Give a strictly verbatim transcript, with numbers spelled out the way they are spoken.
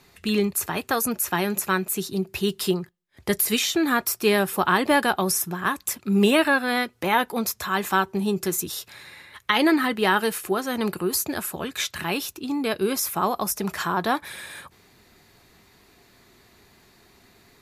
spielen zweitausendzweiundzwanzig in Peking. Dazwischen hat der Vorarlberger aus Waadt mehrere Berg- und Talfahrten hinter sich. Eineinhalb Jahre vor seinem größten Erfolg streicht ihn der Ö S V aus dem Kader.